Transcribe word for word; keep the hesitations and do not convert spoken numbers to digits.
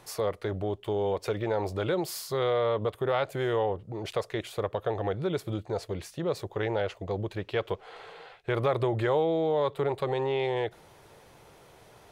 ar tai būtų atsarginiams dalims, bet kuriuo atveju šitas skaičius yra pakankamai didelis, vidutinės valstybės, Ukraina, aišku, galbūt reikėtų ir dar daugiau, turint omeny,